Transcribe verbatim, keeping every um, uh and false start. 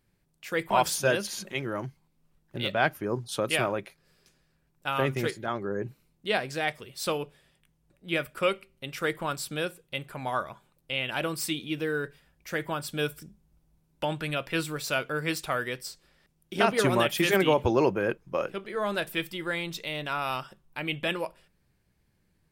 Traquan offsets Smith. Ingram in yeah. the backfield, so it's yeah. not like um, anything's Tra- downgrade. Yeah, exactly. So you have Cook and Traquan Smith and Kamara, and I don't see either Traquan Smith bumping up his rece- or his targets. He'll not be too much. He's going to go up a little bit, but he'll be around that fifty range. And uh, I mean, Ben,